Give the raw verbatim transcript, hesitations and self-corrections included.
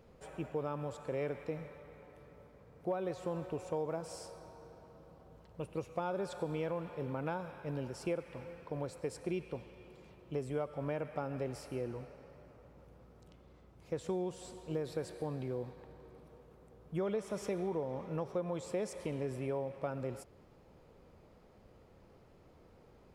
y podamos creerte. ¿Cuáles son tus obras? Nuestros padres comieron el maná en el desierto, como está escrito, les dio a comer pan del cielo. Jesús les respondió: yo les aseguro, no fue Moisés quien les dio pan del cielo.